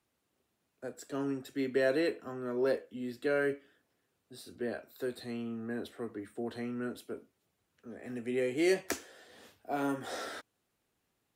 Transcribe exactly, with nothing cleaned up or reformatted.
that's going to be about it. I'm going to let you go. This is about thirteen minutes, probably fourteen minutes, but I'm going to end the video here. Um,